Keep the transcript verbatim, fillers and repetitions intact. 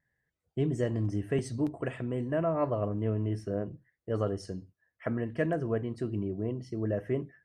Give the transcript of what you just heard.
Imdanen di Facebook ur ḥmmilen ara ad ɣren iwennisen, iḍrisen, ḥemmlen kan ad walin tugniwin, tiwlafin.